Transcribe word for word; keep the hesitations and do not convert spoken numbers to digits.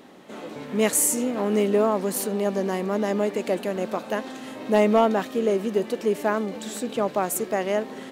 Merci, on est là, on va se souvenir de Naïma. Naïma était quelqu'un d'important. Naïma a marqué la vie de toutes les femmes, tous ceux qui ont passé par elle.